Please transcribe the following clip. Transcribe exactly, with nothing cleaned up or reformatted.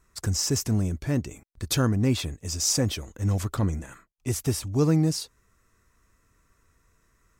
is consistently impending, determination is essential in overcoming them. It's this willingness